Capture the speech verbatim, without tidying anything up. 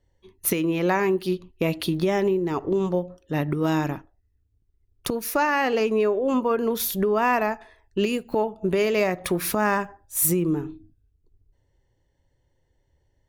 zenye rangi ya kijani na umbo la duara. Tufaa lenye umbo nusu duara liko mbele ya tufaa zima.